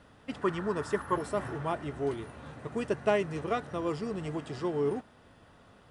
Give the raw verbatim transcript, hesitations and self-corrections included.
по нему на всех парусах ума и воли. Какой-то тайный враг наложил на него тяжелую руку.